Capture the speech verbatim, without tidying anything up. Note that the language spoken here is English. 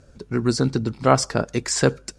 represented Nebraska except